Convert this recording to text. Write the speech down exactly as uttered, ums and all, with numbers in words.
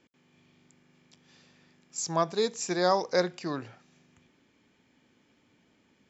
смотреть сериал эркюль